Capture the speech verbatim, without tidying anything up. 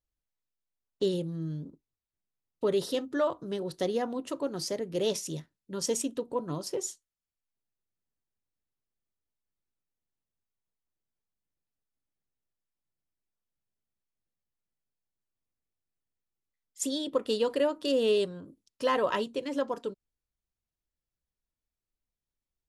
Em, por ejemplo, me gustaría mucho conocer Grecia. No sé si tú conoces. Sí, porque yo creo que, mm, claro, ahí tienes la oportunidad.